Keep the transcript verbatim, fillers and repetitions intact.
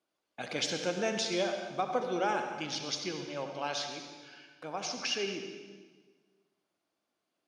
Aquesta tendència va perdurar dins l'estil neoclàssic que va succeir.